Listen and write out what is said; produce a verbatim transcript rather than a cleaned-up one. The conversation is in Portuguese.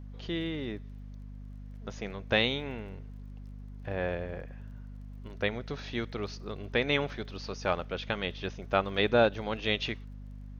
que, assim, não tem, é, não tem muito filtro, não tem nenhum filtro social, né, praticamente. Assim, tá no meio da, de um monte de gente